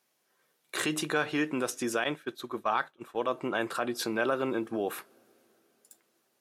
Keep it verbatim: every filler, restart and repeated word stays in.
Kritiker hielten das Design für zu gewagt und forderten einen traditionelleren Entwurf.